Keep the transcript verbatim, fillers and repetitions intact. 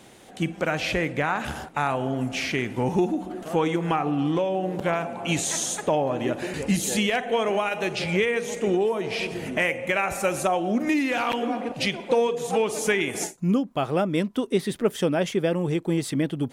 que para chegar aonde chegou foi uma longa história. E se é coroada de êxito hoje, é graças à união de todos vocês. No parlamento, esses profissionais tiveram o reconhecimento do